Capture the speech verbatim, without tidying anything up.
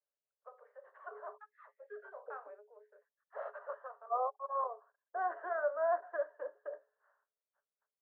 呃，不是，不是这种范围的故事。哦，那那